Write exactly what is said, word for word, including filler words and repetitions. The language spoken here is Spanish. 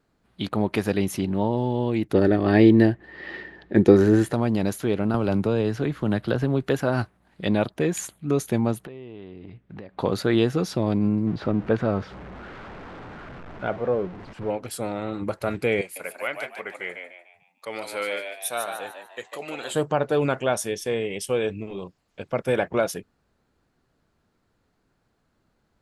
y como que se le insinuó y toda la vaina. Entonces esta mañana estuvieron hablando de eso y fue una clase muy pesada. En artes los temas de, de acoso y eso son, son pesados. Ah, pero supongo que son bastante frecuentes porque, como se ve, o sea, es, es como un- eso es parte de una clase, ese, eso de desnudo, es parte de la clase.